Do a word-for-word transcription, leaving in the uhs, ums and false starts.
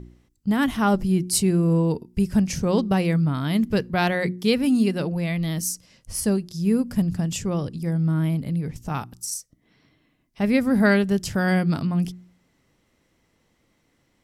not help you to be controlled by your mind, but rather giving you the awareness so you can control your mind and your thoughts. Have you ever heard of the term monkey?